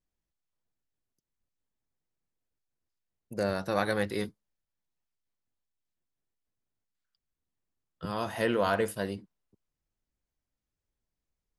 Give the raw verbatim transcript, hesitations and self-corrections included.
ده تبع جامعة ايه؟ اه حلو، عارفها دي.